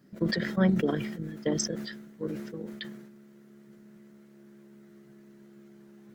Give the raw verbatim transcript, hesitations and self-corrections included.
to find life in the desert, Roy thought.